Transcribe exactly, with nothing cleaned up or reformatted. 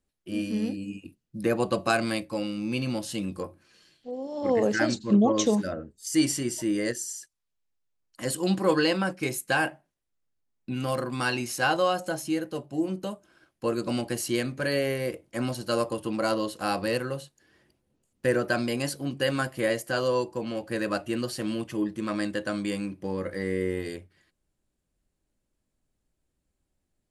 Ujú. y debo toparme con mínimo cinco, porque Oh, eso están es por todos mucho. lados. Sí, sí, sí, es, es un problema que está normalizado hasta cierto punto, porque como que siempre hemos estado acostumbrados a verlos, pero también es un tema que ha estado como que debatiéndose mucho últimamente también por, eh,